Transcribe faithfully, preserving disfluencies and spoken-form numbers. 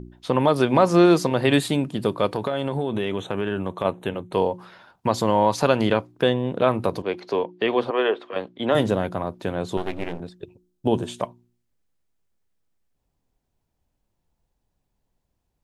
そのまず、まず、そのヘルシンキとか都会の方で英語喋れるのかっていうのと、まあその、さらにラッペンランタとか行くと、英語喋れる人がいないんじゃないかなっていうのは予想できるんですけど、どうでした？